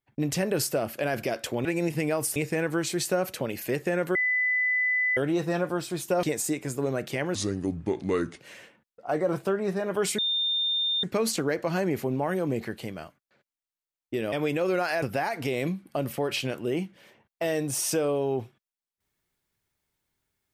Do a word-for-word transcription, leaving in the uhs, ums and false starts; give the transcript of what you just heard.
Nintendo stuff, and I've got twenty anything else, twentieth anniversary stuff, twenty-fifth anniversary, thirtieth anniversary stuff. Can't see it because the way my camera's angled, but like I got a thirtieth anniversary poster right behind me of when Mario Maker came out. You know, and we know they're not out of that game, unfortunately. And so